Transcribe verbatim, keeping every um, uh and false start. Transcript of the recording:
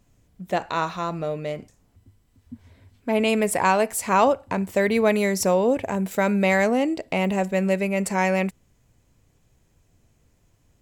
the aha moment. My name is Alex Hout. I'm thirty-one years old. I'm from Maryland and have been living in Thailand.